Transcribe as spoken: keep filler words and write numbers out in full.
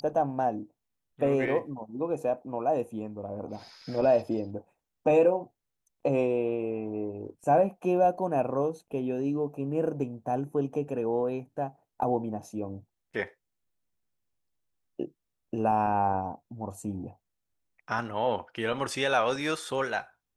está tan mal, pero Ok. no digo que sea, no la defiendo, la verdad, no la defiendo. Pero, eh, ¿sabes qué va con arroz? Que yo digo que Nerdental fue el que creó esta abominación, ¿Qué? la morcilla. Ah, no, que yo la morcilla la odio sola.